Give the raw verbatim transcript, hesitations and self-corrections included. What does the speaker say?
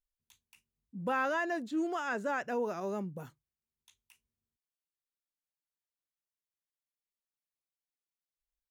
Ba ranar Juma'a za a ɗaura auren ba.